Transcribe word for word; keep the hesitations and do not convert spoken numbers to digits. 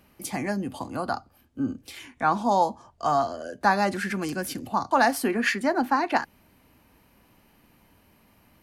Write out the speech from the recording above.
前任女朋友的。嗯，然后呃，大概就是这么一个情况。后来随着时间的发展，